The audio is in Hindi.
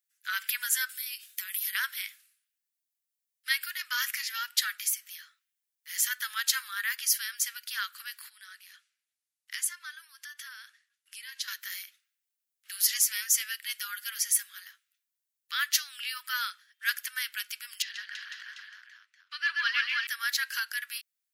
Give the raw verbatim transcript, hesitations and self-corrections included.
आपके मजहब में दाढ़ी हराम है? मैको ने बात का जवाब चांटे से दिया। ऐसा तमाचा मारा कि स्वयंसेवक की आंखों में खून आ गया। ऐसा मालूम होता था गिरा चाहता है। दूसरे स्वयंसेवक ने दौड़कर उसे संभाला। पांचों उंगलियों का रक्तमय प्रतिबिंब झलक रहा था, मगर वॉलेंटियर तमाचा खाकर भी